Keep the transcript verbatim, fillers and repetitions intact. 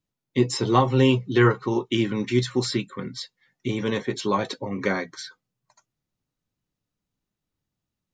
It's a lovely, lyrical, even beautiful sequence, even if it's light on gags.